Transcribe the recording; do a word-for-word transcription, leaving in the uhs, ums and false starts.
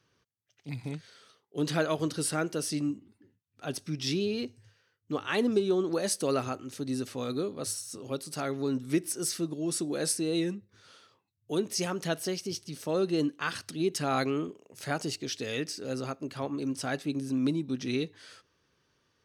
Mhm. Und halt auch interessant, dass sie als Budget nur eine Million U S-Dollar hatten für diese Folge, was heutzutage wohl ein Witz ist für große U S-Serien. Und sie haben tatsächlich die Folge in acht Drehtagen fertiggestellt, also hatten kaum eben Zeit wegen diesem Mini-Budget.